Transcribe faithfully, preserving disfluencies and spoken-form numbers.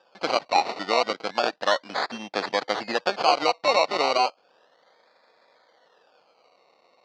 Questa tattica, perché ormai è tra l'istinto si porta subito a pensarlo, però per ora